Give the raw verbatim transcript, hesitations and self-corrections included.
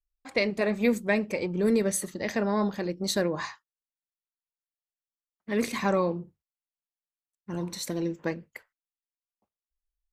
رحت انترفيو في بنك قبلوني، بس في الاخر ماما ما خلتنيش اروح. قالت لي حرام، حرام تشتغلي في بنك.